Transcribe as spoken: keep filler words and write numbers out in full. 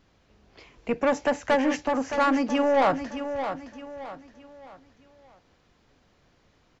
Ты просто скажи, что Руслан идиот.